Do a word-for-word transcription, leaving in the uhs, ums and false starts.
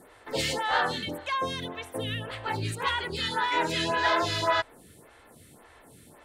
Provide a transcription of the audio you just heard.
Gotta be soon when you gotta be like you.